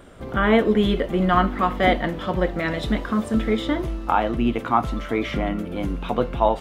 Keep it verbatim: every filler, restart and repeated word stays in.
I lead the nonprofit and public management concentration. I lead a concentration in public policy